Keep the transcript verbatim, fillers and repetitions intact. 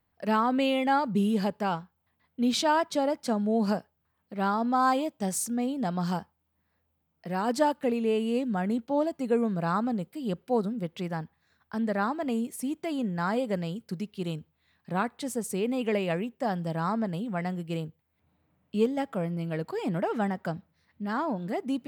ராமேணாபீஹதா நிஷாச்சரச்சமூஹ ராமாய தஸ்மை நமஹ. ராஜாக்களிலேயே மணி போல திகழும் ராமனுக்கு எப்போதும் வெற்றிதான். அந்த ராமனை, சீத்தையின் நாயகனை துதிக்கிறேன். ராட்சச சேனைகளை அழித்த அந்த ராமனை வணங்குகிறேன். எல்லா குழந்தைங்களுக்கும் என்னோட வணக்கம். நான் உங்க தீபிகா.